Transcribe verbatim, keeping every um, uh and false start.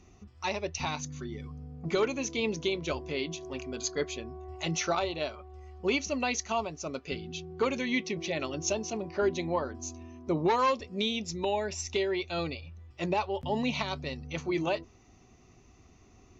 I have a task for you. Go to this game's Game Jolt page, link in the description, and try it out. Leave some nice comments on the page. Go to their YouTube channel and send some encouraging words. The world needs more Scary Oni, and that will only happen if we let